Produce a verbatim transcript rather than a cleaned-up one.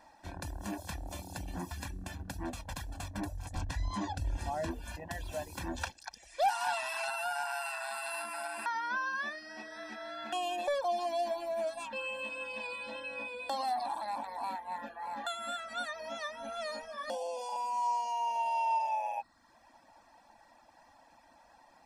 Alright, dinner's ready.